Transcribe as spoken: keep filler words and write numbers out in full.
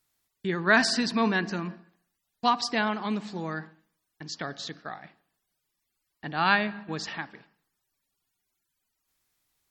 He arrests his momentum, plops down on the floor, and starts to cry. And I was happy.